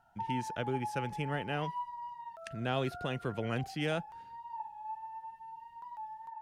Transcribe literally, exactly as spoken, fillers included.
He's, I believe he's seventeen right now. Now he's playing for Valencia.